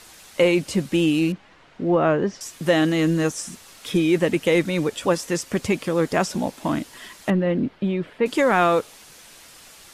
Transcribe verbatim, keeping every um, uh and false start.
A to B was then in this key that he gave me, which was this particular decimal point. And then you figure out